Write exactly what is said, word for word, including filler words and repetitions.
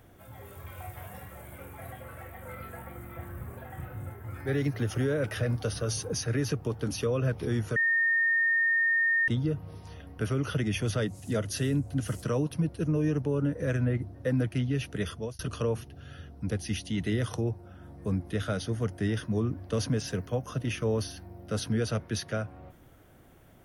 Wer irgendwie früher erkennt, dass das ein riesiges Potenzial hat, über die Bevölkerung ist schon seit Jahrzehnten vertraut mit erneuerbaren Energien, sprich Wasserkraft. Und jetzt ist die Idee gekommen, und ich habe sofort gedacht, mal, das müssen wir packen, die Chance, das muss etwas geben.